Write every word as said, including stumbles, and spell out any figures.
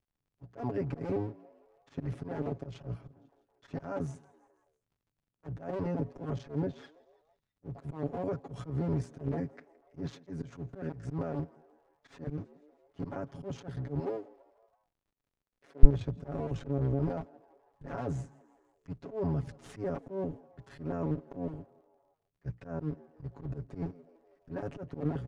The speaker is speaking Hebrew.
אותם רגעים שלפני עלות השחר, שאז עדיין אין את אור השמש, וכבר אור הכוכבים מסתלק, יש איזשהו פרק זמן של כמעט חושך גמור, לפעמים יש את האור של הלבנה, ואז פתאום מפציע אור, בתחילה הוא אור קטן, נקודתי, לאט לאט הוא הולך